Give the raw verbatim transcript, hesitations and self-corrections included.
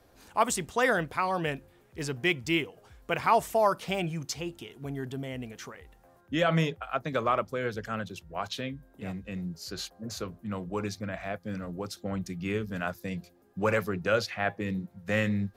Obviously, player empowerment is a big deal, but how far can you take it when you're demanding a trade? Yeah, I mean, I think a lot of players are kind of just watching yeah. and in suspense of, you know, what is going to happen or what's going to give. And I think whatever does happen, then